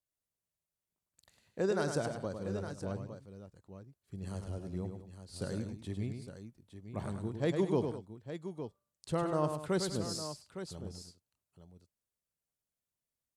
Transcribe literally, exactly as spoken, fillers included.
إذن أعزائي أحبائي فلذات أكوادي في نهاية هذا اليوم سعيد جميل راح نقول هاي جوجل هاي جوجل turn off Christmas